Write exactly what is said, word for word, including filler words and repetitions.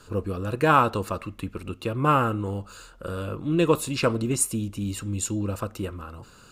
proprio allargato, fa tutti i prodotti a mano, eh, un negozio diciamo di vestiti su misura fatti a mano.